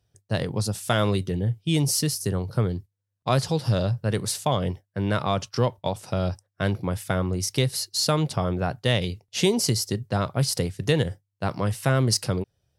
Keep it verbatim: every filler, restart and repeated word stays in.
that it was a family dinner, he insisted on coming. I told her that it was fine and that I'd drop off her and my family's gifts sometime that day. She insisted that I stay for dinner, that my fam is coming.